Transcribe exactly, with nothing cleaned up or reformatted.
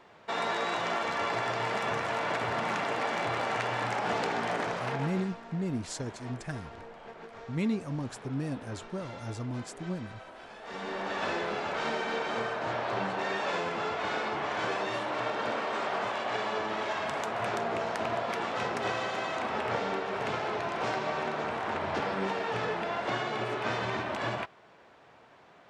There are many, many such in town, many amongst the men as well as amongst the women.